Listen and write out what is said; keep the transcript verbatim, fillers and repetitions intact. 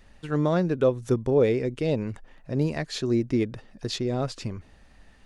was reminded of the boy again, and he actually did as she asked him.